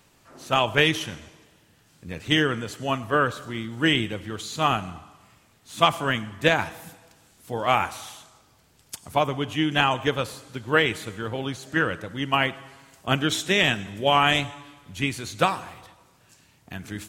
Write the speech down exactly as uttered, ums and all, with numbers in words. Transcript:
salvation. And yet here in this one verse we read of your Son suffering death for us. Father, would you now give us the grace of your Holy Spirit that we might understand why Jesus died, and through